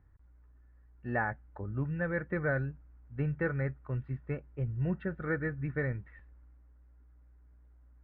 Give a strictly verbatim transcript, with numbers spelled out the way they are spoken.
La columna vertebral de Internet consiste en muchas redes diferentes.